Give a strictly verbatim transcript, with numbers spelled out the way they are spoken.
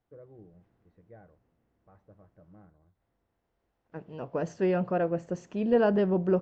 Ragù, che sia chiaro, pasta fatta a mano, eh. Eh, No, questo io ancora questa skill la devo bloccare.